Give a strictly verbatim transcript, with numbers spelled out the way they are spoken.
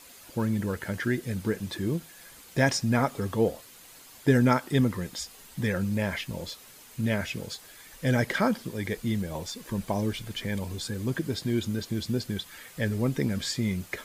pouring into our country, and Britain too. That's not their goal. They're not immigrants. They are nationals. Nationals. And I constantly get emails from followers of the channel who say, look at this news and this news and this news. And the one thing I'm seeing